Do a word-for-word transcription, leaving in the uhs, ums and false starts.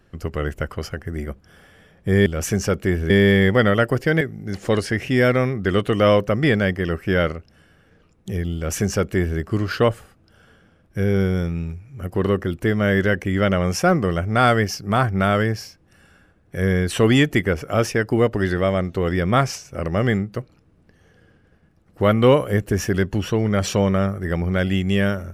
Para estas cosas que digo. Eh, la sensatez. De, eh, bueno, la cuestión es, forcejearon, del otro lado también hay que elogiar eh, la sensatez de Khrushchev. Eh, me acuerdo que el tema era que iban avanzando las naves, más naves eh, soviéticas hacia Cuba porque llevaban todavía más armamento. Cuando este, se le puso una zona, digamos una línea